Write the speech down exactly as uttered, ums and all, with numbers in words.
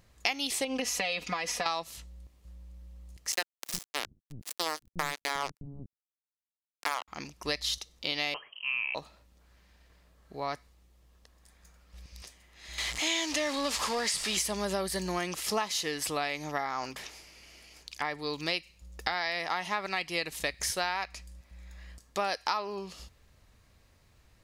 anything to save myself. Except right now. Oh, I'm glitched in a... What? And there will of course be some of those annoying fleshes laying around. I will make... I, I have an idea to fix that. But I'll...